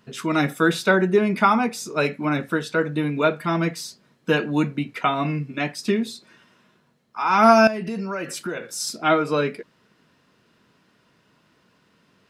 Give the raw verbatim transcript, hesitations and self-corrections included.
When I first started doing comics, like when I first started doing webcomics that would become Nextus, I didn't write scripts. I was like,